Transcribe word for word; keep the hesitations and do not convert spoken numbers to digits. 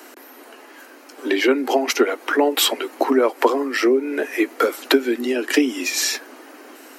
Les jeunes branches de la plante sont de couleur brun-jaune et peuvent devenir grises.